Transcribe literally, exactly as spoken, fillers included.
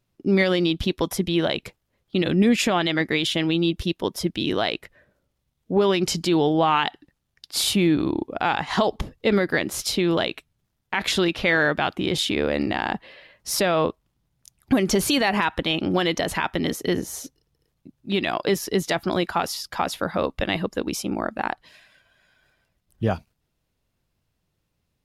merely need people to be like, you know, neutral on immigration. We need people to be like willing to do a lot to uh, help immigrants to like actually care about the issue. And uh, so when to see that happening, when it does happen is, is, you know, is, is definitely cause, cause for hope. And I hope that we see more of that. Yeah.